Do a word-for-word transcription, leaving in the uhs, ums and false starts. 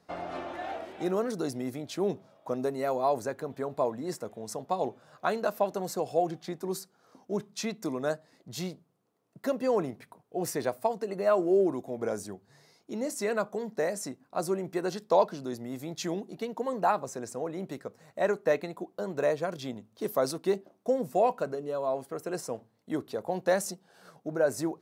E no ano de dois mil e vinte e um, quando Daniel Alves é campeão paulista com o São Paulo, ainda falta no seu hall de títulos o título, né, de campeão olímpico, ou seja, falta ele ganhar o ouro com o Brasil. E nesse ano acontece as Olimpíadas de Tóquio de dois mil e vinte e um e quem comandava a seleção olímpica era o técnico André Jardine, que faz o quê? Convoca Daniel Alves para a seleção. E o que acontece? O Brasil